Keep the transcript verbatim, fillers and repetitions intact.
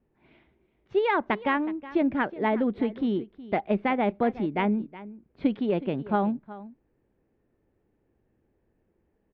只要逐工正确来撸喙齿，就会使来保持咱喙齿的健康。